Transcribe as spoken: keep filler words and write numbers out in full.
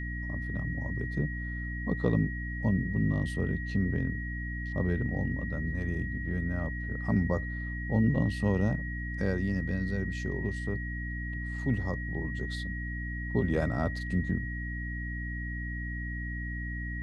filan muhabbeti. Bakalım on, bundan sonra kim benim haberim olmadan nereye gidiyor, ne yapıyor. Ama bak, ondan sonra eğer yine benzer bir şey olursa full haklı olacaksın. Full yani artık, çünkü